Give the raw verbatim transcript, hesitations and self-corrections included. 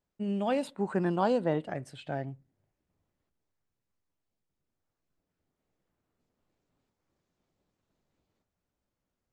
ein neues Buch in eine neue Welt einzusteigen.